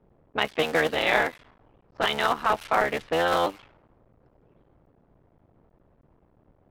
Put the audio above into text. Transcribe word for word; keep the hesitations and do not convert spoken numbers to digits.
my finger there so I know how far to fill.